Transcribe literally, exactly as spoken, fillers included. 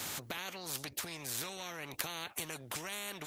battles between Zohar and Ka in a grand